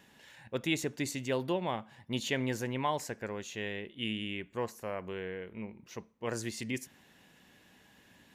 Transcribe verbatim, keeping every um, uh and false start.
Вот если бы ты сидел дома, ничем не занимался, короче, и просто бы, ну, чтобы развеселиться.